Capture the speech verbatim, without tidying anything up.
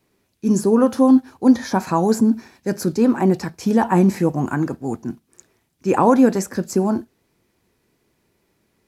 In Solothurn und Schaffhausen wird zudem eine taktile Einführung angeboten. Die Audiodeskription